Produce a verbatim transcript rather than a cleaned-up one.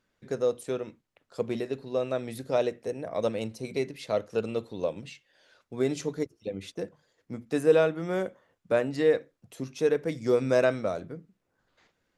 Amerika'da atıyorum kabilede kullanılan müzik aletlerini adam entegre edip şarkılarında kullanmış. Bu beni çok etkilemişti. Müptezel albümü bence Türkçe rap'e yön veren bir albüm.